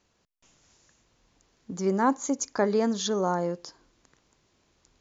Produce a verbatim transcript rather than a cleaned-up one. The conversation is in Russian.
двенадцать колен жилают